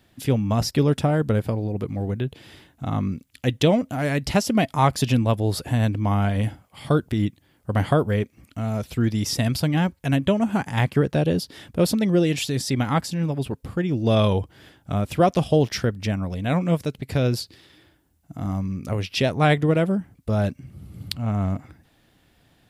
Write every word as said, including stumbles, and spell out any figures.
feel muscular tired, but I felt a little bit more winded. Um, I don't, I, I tested my oxygen levels and my heartbeat or my heart rate uh, through the Samsung app, and I don't know how accurate that is, but it was something really interesting to see. My oxygen levels were pretty low uh, throughout the whole trip generally, and I don't know if that's because um, I was jet lagged or whatever, but uh,